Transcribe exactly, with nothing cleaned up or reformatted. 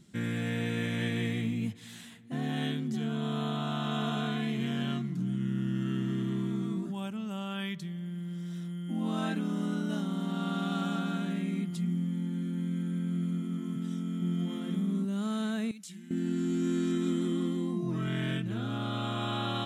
and I am blue. What'll I do? What'll I do? What'll I do when I